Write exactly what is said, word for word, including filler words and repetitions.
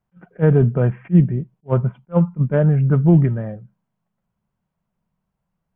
Added by Phoebe was a spell to banish the Boogeyman.